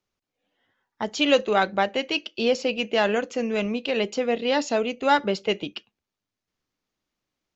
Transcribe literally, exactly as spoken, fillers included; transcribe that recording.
Atxilotuak, batetik, ihes egitea lortzen duen Mikel Etxeberria zauritua, bestetik.